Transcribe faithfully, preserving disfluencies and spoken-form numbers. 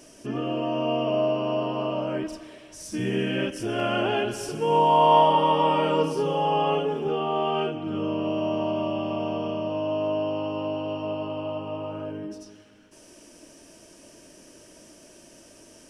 Sight, sit and smiles on the night.